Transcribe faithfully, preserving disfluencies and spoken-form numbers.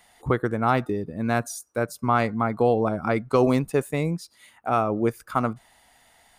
quicker than I did. And that's that's my my goal. I, I go into things uh, with kind of